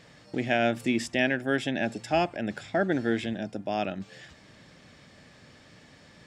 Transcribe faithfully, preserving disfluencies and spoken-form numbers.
We have the standard version at the top and the carbon version at the bottom.